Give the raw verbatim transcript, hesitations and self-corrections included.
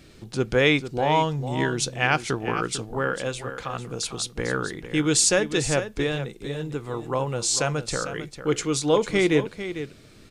debate, debate long, long years, years afterwards of where Ezra Canvas was buried. He was said he was to have said been, to have been in the Verona, in the Verona cemetery, cemetery, which was located, which was located